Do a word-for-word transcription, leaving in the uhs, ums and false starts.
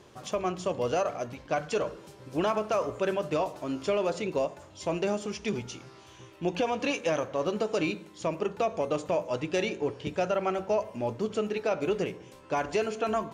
ମାଛ ମାଂସ ବଜାର ଆଦି କାର୍ଯ୍ୟର ଗୁଣବତ୍ତା ଉପରେ ମଧ୍ୟ ଅଞ୍ଚଳବାସୀଙ୍କ ସନ୍ଦେହ ସୃଷ୍ଟି ହୋଇଛି। ମୁଖ୍ୟମନ୍ତ୍ରୀ ଏହାର ତଦନ୍ତ କରି ସମ୍ପୃକ୍ତ ପଦସ୍ଥ ଅଧିକାରୀ ଓ ଠିକାଦାରମାନଙ୍କ ମଧୁଚନ୍ଦ୍ରିକା ବିରୋଧରେ କାର୍ଯ୍ୟାନୁଷ୍ଠାନ